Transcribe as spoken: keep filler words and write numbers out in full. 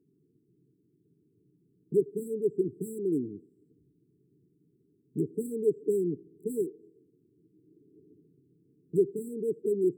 You find this in families. You find this in church. You find this in your